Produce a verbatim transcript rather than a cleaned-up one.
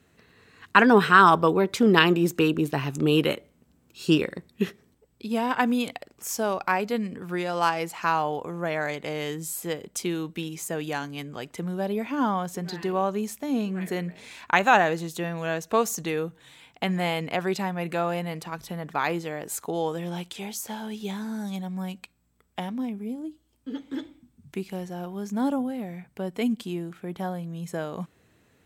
I don't know how, but we're two nineties babies that have made it here. Yeah, I mean, so I didn't realize how rare it is to be so young and like to move out of your house and right. to do all these things. Right, and right. I thought I was just doing what I was supposed to do. And then every time I'd go in and talk to an advisor at school, they're like, "You're so young." And I'm like, am I really? Because I was not aware, but thank you for telling me so.